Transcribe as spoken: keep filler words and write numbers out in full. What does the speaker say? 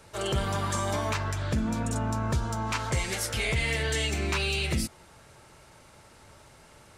alone, and it's killing me.